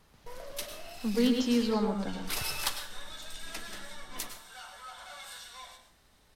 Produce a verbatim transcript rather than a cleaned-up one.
Выйти из омута.